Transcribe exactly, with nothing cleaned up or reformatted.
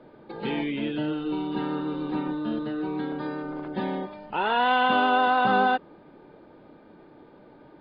to you. I